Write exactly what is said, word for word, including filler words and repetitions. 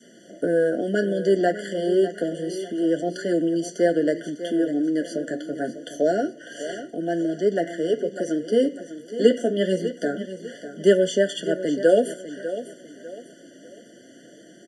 Euh, on m'a demandé de la créer quand je suis rentrée au ministère de la Culture en mille neuf cent quatre-vingt-trois. On m'a demandé de la créer pour présenter les premiers résultats des recherches sur appel d'offres